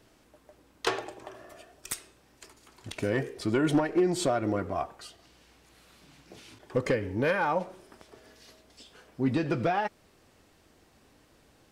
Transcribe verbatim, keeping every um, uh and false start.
Okay, so there's my inside of my box. Okay, now we did the back.